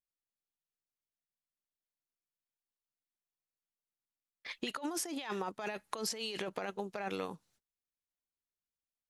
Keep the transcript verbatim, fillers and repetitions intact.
¿Y cómo se llama para conseguirlo, para comprarlo?